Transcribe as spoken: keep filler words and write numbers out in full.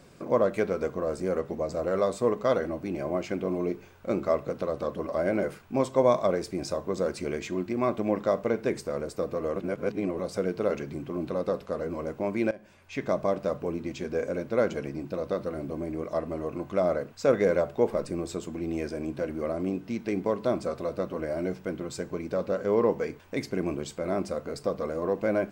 O rachetă de croazieră cu bazare la sol, care, în opinia Washingtonului, încalcă tratatul I N F. Moscova a respins acuzațiile și ultimatumul ca pretext ale statelor din vrea să retrage dintr-un tratat care nu le convine și ca parte a politicii de retragere din tratatele în domeniul armelor nucleare. Sergei Ryabkov a ținut să sublinieze în interviul amintit importanța tratatului I N F pentru securitatea Europei, exprimându-și speranța că statele europene